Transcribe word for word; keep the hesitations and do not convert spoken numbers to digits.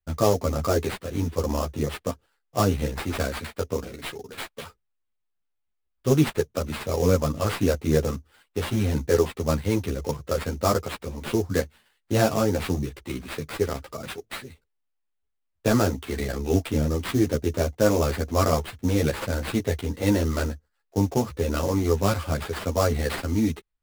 ja kaukana kaikesta informaatiosta aiheen sisäisestä todellisuudesta. Todistettavissa olevan asiatiedon ja siihen perustuvan henkilökohtaisen tarkastelun suhde jää aina subjektiiviseksi ratkaisuksi. Tämän kirjan lukijan on syytä pitää tällaiset varaukset mielessään sitäkin enemmän, kun kohteena on jo varhaisessa vaiheessa myyt